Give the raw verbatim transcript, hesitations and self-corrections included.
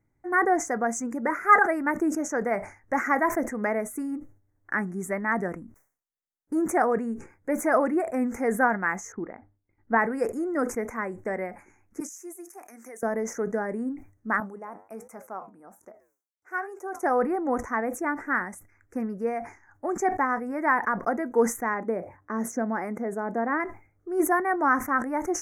نداشته باشین که به هر قیمتی که شده به هدفتون برسین، انگیزه ندارین. این تئوری به تئوری انتظار مشهوره و روی این نکته تاکید داره که چیزی که انتظارش رو دارین معمولاً اتفاق میفته. همینطور تئوری مرتبطی هم هست که میگه اون چه بقیه در ابعاد گسترده از شما انتظار دارن، میزان موفقیت